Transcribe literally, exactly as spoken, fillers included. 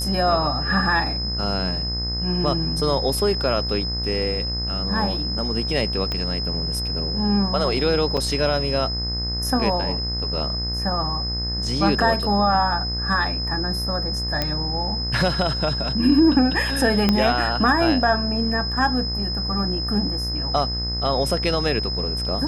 すよ。はい。はい。うまあ、そのん。遅いからといって、あの、はい。何もできないってわけじゃないと思うんですけど、うまあでもいろいろん。こうしがらみが増えたりそとか、う。そう。自由度若い子はちょっとね。は、はい、楽しそうでしたよ。それでいね、やー、毎はい。晩みんなパブっていうところに行くんですよ。あ、あ、お酒飲めるところですか？